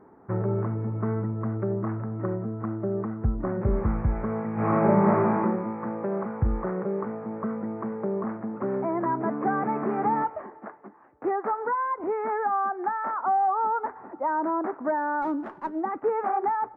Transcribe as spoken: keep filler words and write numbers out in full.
I'm not giving up.